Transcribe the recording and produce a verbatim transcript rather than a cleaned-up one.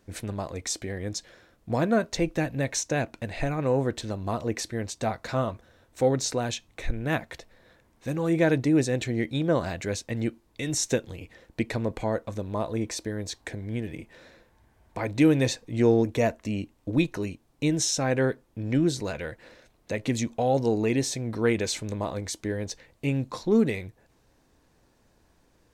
and from the Motley Experience, why not take that next step and head on over to the motley experience dot com forward slash connect. Then all you got to do is enter your email address and you instantly become a part of the Motley Experience community. By doing this, you'll get the weekly insider newsletter that gives you all the latest and greatest from the Motley Experience, including